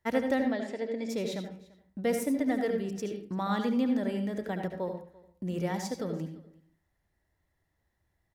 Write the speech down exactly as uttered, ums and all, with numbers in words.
Marathon മത്സരത്തിന് ശേഷം Bessent Nagar ബീച്ചിൽ മാലിന്യം നിറയുന്നത് കണ്ടപ്പോൾ നിരാശ തോന്നി.